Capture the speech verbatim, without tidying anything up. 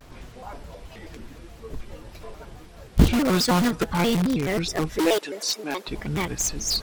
He was one of the pioneers of latest semantic analysis.